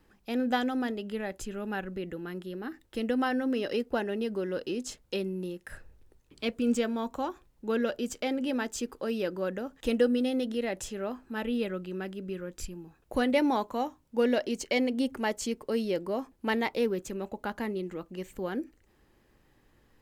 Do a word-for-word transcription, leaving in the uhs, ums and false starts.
En dhano ma nigi ratiro mar bedo mangima, kendo mano miyo ikwano ni golo ich en nek. E pinje moko, golo ich en gima chik oyie godo, kendo mine nigi ratiro mar yiero gima gibiro timo. Kuonde moko, golo ich en gik ma chik oyiego mana e weche moko kaka nindruok gi thuon.